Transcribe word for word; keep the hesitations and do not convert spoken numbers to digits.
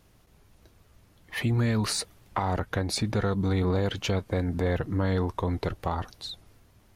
Females are considerably larger than their male counterparts.